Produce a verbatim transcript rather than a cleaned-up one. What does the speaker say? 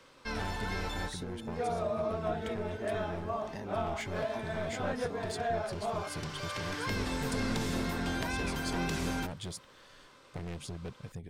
and emotional disappearances for it seems not just financially, but I think